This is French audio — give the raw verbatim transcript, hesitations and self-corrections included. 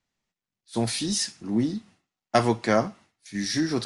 Son fils, Louis, avocat, fut juge au tribunal.